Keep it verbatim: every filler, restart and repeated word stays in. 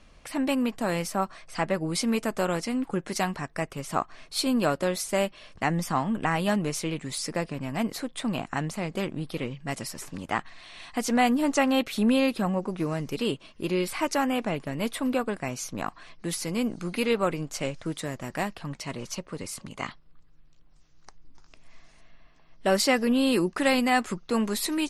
삼백 미터에서 사백오십 미터 떨어진 골프장 바깥에서 쉰여덟 세 남성 라이언 웨슬리 루스가 겨냥한 소총에 암살될 위기를 맞았었습니다. 하지만 현장의 비밀 경호국 요원들이 이를 사전에 발견해 총격을 가했으며 루스는 무기를 버린 채 도주하다가 경찰에 체포됐습니다. 러시아군이 우크라이나 북동부 수미